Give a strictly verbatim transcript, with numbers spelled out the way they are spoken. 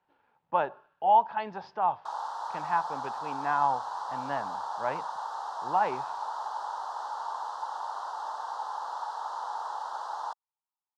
But all kinds of stuff can happen between now and then, right? Life